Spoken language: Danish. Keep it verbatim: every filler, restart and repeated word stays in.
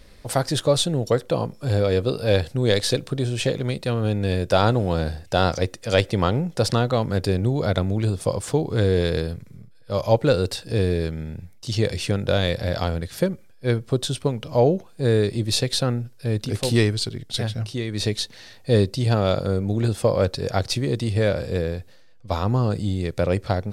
Og faktisk også nogle rygter om, og jeg ved, at nu er jeg ikke selv på de sociale medier, men der er, nogle, der er rigtig, rigtig mange, der snakker om, at nu er der mulighed for at få øh, opladet øh, de her Hyundai Ioniq fem øh, på et tidspunkt, og øh, E V sekseren, øh, de får, Kia E V seks, ja, ja. Kia E V seks, øh, de har øh, mulighed for at aktivere de her øh, varmere i batteripakken,